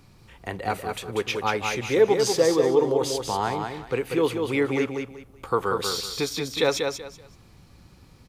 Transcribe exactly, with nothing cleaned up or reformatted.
and effort, which I should be able to say with a little more spine, but it feels weirdly perverse. Just, just, just.